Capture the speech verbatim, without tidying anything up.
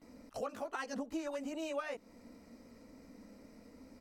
คนเขาตายกันทุกที่เว้นที่นี่เว้ย